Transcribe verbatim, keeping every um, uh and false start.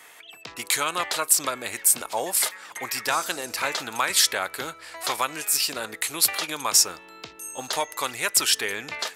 Die Körner platzen beim Erhitzen auf und die darin enthaltene Maisstärke verwandelt sich in eine knusprige Masse. Um Popcorn herzustellen,